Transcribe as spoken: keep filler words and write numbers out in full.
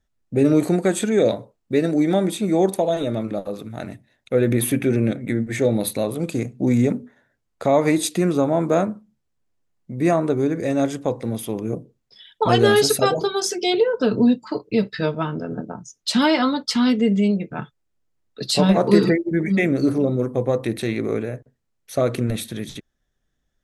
Benim uykumu kaçırıyor. Benim uyumam için yoğurt falan yemem lazım hani. Öyle bir süt ürünü gibi bir şey olması lazım ki uyuyayım. Kahve içtiğim zaman ben bir anda böyle bir enerji patlaması oluyor. O Nedense enerji sabah. patlaması geliyor da uyku yapıyor bende nedense. Çay ama çay dediğin gibi. Çay Papatya uy çayı gibi bir şey mi? Ihlamur, papatya çayı gibi böyle sakinleştirici.